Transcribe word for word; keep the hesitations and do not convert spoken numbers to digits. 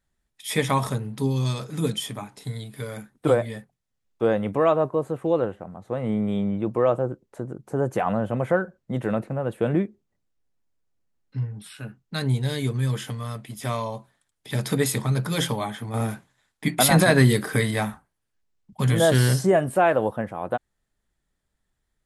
缺少很多乐趣吧，听一个音对乐。对，你不知道他歌词说的是什么，所以你你你就不知道他他他他在讲的是什么事儿，你只能听他的旋律。嗯，是。那你呢？有没有什么比较比较特别喜欢的歌手啊？什么，比啊，那肯现在的也可以呀，或者那是现在的我很少，但